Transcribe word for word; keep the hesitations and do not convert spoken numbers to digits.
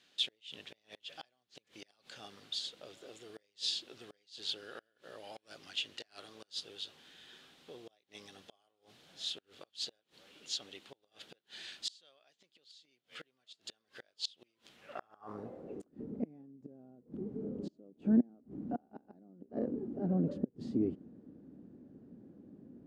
administration advantage. I don't think the outcomes of, of the race, of the races are, are all that much in doubt, unless there's a, a lightning in a bottle sort of upset that somebody pulled off. But so I think you'll see pretty much the Democrats sweep. Um, and uh, so turnout, uh, I don't, I, I don't expect to see